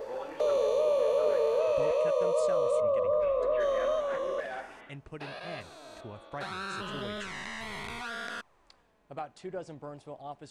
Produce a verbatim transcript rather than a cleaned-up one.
Don't cut themselves from getting hurt, and put an end to a frightening situation. About two dozen Burnsville officers